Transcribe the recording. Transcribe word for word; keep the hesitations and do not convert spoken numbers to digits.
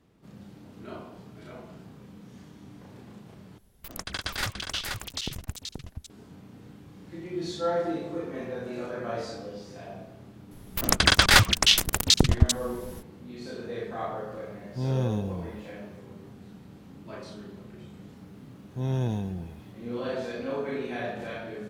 No, I don't. Could you describe the equipment that the other bicyclists had? Do you remember you said that they had proper equipment, so mm. what were you checking for? Lights and reflectors. Mm. And you allege that nobody had effective